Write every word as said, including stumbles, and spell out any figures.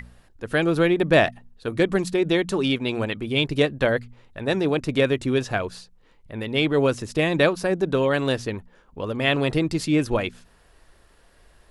The friend was ready to bet, so Gudbrand stayed there till evening when it began to get dark, and then they went together to his house. And the neighbor was to stand outside the door and listen, while the man went in to see his wife.